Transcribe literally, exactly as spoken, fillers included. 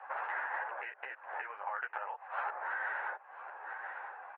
It, it, it was hard to pedal.